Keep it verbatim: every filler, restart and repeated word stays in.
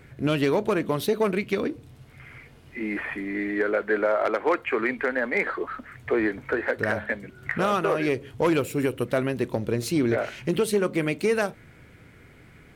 ¿No llegó por el consejo, Enrique, hoy? Y si a, la, de la, a las ocho lo interné a mi hijo, estoy, estoy acá claro. en el... No, no, hoy, hoy lo suyo es totalmente comprensible. Claro. Entonces lo que me queda...